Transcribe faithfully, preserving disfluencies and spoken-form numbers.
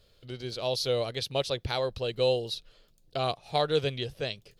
It is also, I guess, much like power play goals, uh, harder than you think.